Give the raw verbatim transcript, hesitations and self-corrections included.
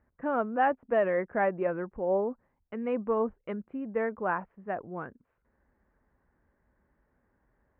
"Come, that's better," cried the other Pole, and they both emptied their glasses at once.